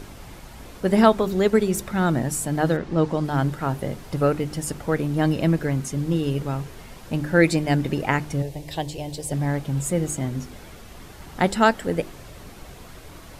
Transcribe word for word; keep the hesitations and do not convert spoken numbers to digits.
With the help of Liberty's Promise, another local nonprofit devoted to supporting young immigrants in need while encouraging them to be active and conscientious American citizens, I talked with